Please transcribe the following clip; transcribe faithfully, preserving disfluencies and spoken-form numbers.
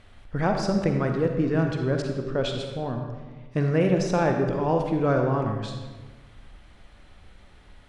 Perhaps something might yet be done to rescue the precious form, and lay it aside with all futile honors.